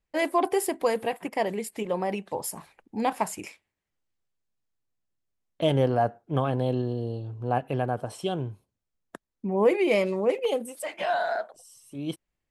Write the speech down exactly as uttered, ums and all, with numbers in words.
¿Qué deporte se puede practicar el estilo mariposa? Una fácil. En el, la- no, en el, la, en la natación. Muy bien, muy bien, sí, señor. Sí,